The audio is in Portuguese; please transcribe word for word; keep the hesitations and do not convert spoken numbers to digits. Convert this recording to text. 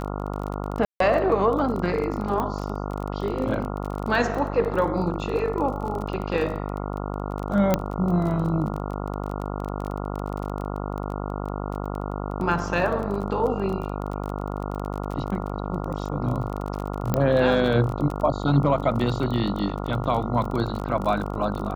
Sério? Holandês? Nossa, que... É. Mas por quê? Por algum motivo ou por que que é? É hum... Marcelo, não tô ouvindo. Explicação profissional. É, estou passando pela cabeça de, de tentar alguma coisa de trabalho pro lado de lá.